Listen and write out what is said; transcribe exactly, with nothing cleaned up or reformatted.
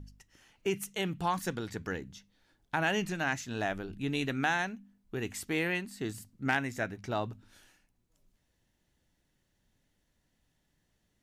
It's impossible to bridge. And at international level, you need a man with experience who's managed at a club